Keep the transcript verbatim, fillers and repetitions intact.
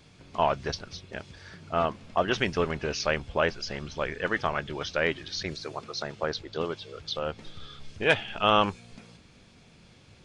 Oh, distance, yeah. Um, I've just been delivering to the same place, it seems. Like, every time I do a stage, it just seems to want the same place to be delivered to it. So, yeah. Um,